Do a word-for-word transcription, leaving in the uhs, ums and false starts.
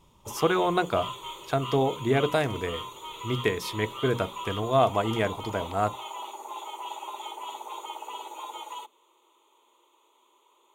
それをなんかちゃんとリアルタイムで見て締めくくれたってのが、まあ、意味あることだよな。